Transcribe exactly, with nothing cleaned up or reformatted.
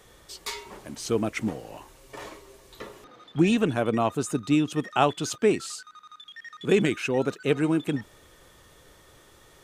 and so much more. We even have an office that deals with outer space. They make sure that everyone can